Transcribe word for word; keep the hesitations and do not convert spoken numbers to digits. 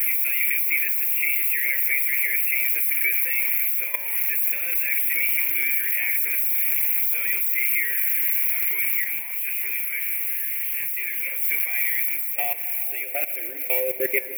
So you can see this has changed. Your interface right here has changed. That's a good thing. So this does actually make you lose root access. So you'll see here, I'll go in here and launch this really quick. And see there's no subinaries installed. So you'll have to root all over again.